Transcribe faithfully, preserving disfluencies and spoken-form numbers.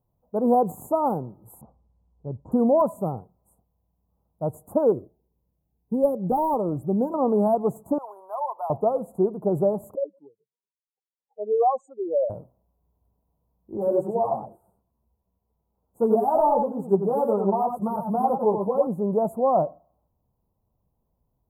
But he had sons. He had two more sons. That's two. He had daughters. The minimum he had was two. We know about those two because they escaped with him. And who else did he have? He had his wife. So you add all these together in Lot's mathematical equation, guess what?